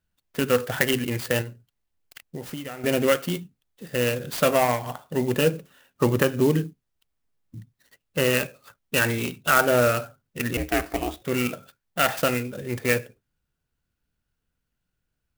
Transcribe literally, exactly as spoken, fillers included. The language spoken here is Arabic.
تقدر تحاكي الإنسان. وفي عندنا دلوقتي آه، سبع روبوتات روبوتات دول آه، يعني أعلى الإنتاج خلاص، دول أحسن إنتاجات.